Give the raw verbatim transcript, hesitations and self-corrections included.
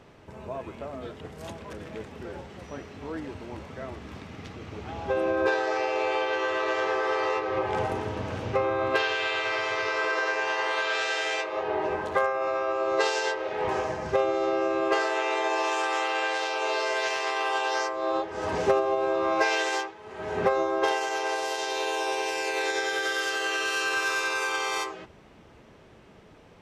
Bobber tires. I think three is the one for Gallagher.